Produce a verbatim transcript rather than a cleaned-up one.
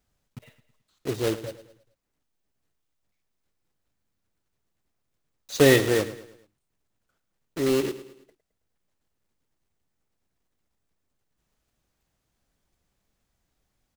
Sí, sí. Sí, sí. Y,